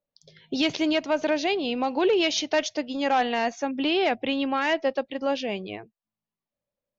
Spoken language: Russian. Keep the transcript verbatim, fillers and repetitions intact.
Если нет возражений, могу ли я считать, что Генеральная Ассамблея принимает это предложение?